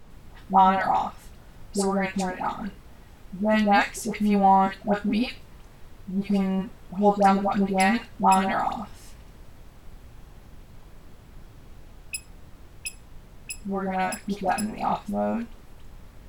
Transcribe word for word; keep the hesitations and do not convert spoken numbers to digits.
on or off. So we're going to turn it on. Then next, if you want a beep, you can hold down the button again, on or off. We're going to keep that in the off mode.